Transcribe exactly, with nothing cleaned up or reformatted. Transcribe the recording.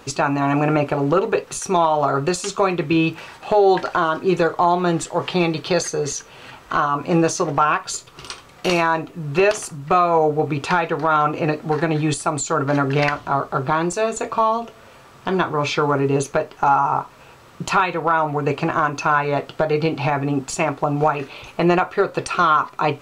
on there, and I'm going to make it a little bit smaller. This is going to be hold um, either almonds or Candy Kisses um, in this little box, and this bow will be tied around, and it, we're going to use some sort of an organ organza, is it called? I'm not real sure what it is, but uh, tied around where they can untie it, but I didn't have any sample in white. And then up here at the top, I